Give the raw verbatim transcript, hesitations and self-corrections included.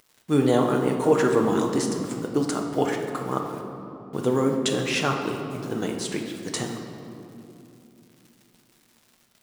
We were now only a quarter of a mile distant from the built-up portion of Kauai, where the road turned sharply into the main street of the town.